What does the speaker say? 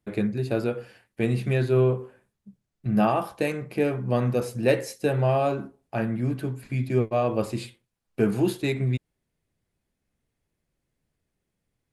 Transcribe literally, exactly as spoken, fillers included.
eigentlich. Also wenn ich mir so nachdenke, wann das letzte Mal ein YouTube-Video war, was ich bewusst irgendwie